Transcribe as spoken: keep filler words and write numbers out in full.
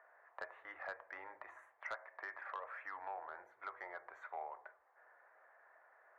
that he had been distracted for a few moments looking at the sword.